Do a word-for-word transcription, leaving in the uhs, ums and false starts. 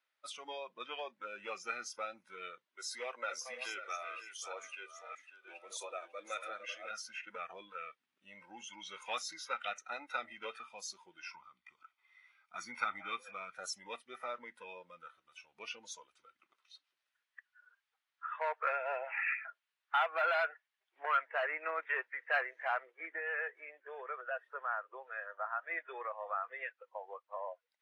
از شما راجع به یازده اسفند بسیار نزدیکه و سوالی که به سال اول مطرح میشه این هستش که به هر حال این روز روز خاصی است و قطعاً تمهیدات خاص خودش رو هم داره. از این تمهیدات و تصمیمات بفرمایید تا من در خدمت شما باشم و سوالات بعدی رو بپرسم. خب اولا مهمترین و جدیترین تمهید این دوره به دست مردمه و همه دوره ها و همه انتخابات ها